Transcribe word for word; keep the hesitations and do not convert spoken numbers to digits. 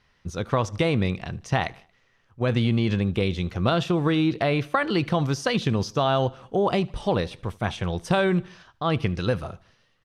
across gaming and tech. Whether you need an engaging commercial read, a friendly conversational style, or a polished professional tone, I can deliver.